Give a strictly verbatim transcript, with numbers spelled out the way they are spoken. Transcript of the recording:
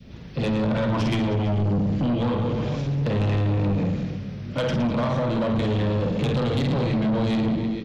eh, hemos sido un, un gol eh, hecho con trabajo, al igual que, que todo el equipo, y me voy